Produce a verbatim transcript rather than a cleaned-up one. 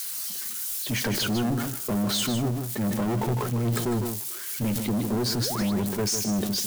Die Station Hangzhou der Bangkok Metro liegt im äußersten Nordwesten des